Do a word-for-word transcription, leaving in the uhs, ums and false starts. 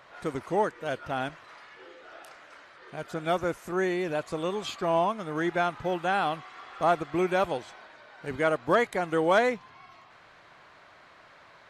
to the court that time. That's another three. That's a little strong, and the rebound pulled down by the Blue Devils. They've got a break underway.